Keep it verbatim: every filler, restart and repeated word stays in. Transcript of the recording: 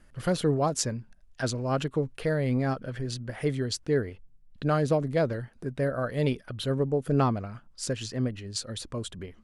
Professor Watson, as a logical carrying out of his behaviorist theory, denies altogether that there are any observable phenomena such as images are supposed to be.